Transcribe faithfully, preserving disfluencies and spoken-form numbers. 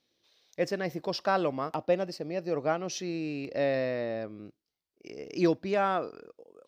έτσι ένα ηθικό σκάλωμα απέναντι σε μια διοργάνωση ε, η οποία